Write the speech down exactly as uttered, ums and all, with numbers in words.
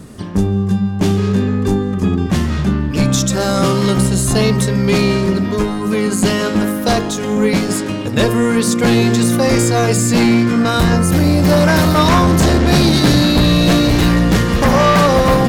Each town looks the same to me, the movies and the factories, and every stranger's face I see reminds me that I long to be you. Oh,